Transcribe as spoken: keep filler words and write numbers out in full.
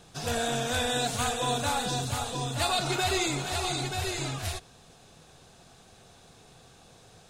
حوالش یه بار که بریم